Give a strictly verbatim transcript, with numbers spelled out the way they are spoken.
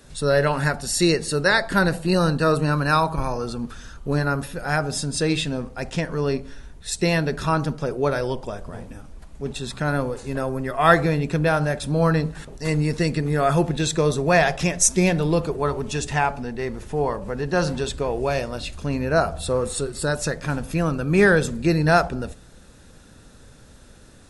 so that I don't have to see it. So that kind of feeling tells me I'm in alcoholism when I'm, I have a sensation of I can't really stand to contemplate what I look like right now, which is kind of, you know, when you're arguing, you come down the next morning and you're thinking, you know, I hope it just goes away. I can't stand to look at what would just happen the day before, but it doesn't just go away unless you clean it up. So it's, it's that's that kind of feeling. The mirror is getting up and the